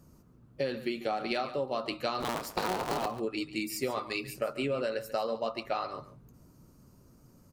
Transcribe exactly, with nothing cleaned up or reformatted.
El Vicariato Vaticano está bajo la jurisdicción administrativa del Estado Vaticano.